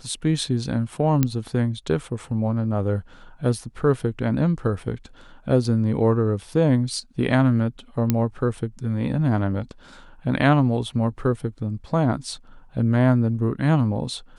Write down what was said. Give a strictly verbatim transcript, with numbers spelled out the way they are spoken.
The species and forms of things differ from one another as the perfect and imperfect, as in the order of things, the animate are more perfect than the inanimate, and animals more perfect than plants, and man than brute animals,